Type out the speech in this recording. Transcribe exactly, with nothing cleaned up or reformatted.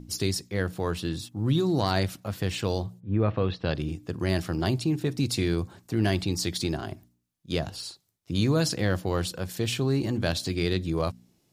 States Air Force's real-life official U F O study that ran from nineteen fifty-two through nineteen sixty-nine. Yes, the U S Air Force officially investigated U F Os.